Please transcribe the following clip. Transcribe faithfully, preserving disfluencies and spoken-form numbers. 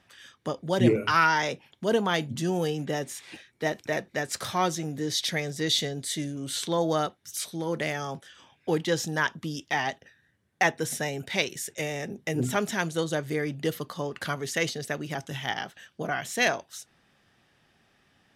but what yeah. am I, what am I doing that's, that, that, that's causing this transition to slow up, slow down, or just not be at, at the same pace. And, and mm-hmm. sometimes those are very difficult conversations that we have to have with ourselves.